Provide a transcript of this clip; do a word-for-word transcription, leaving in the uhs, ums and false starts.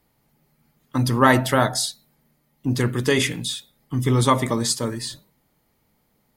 And to write tracts, interpretations, and philosophical studies.